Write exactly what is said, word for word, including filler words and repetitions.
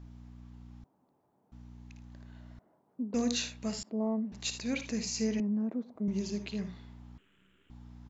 дочь посла четвертая серия на русском языке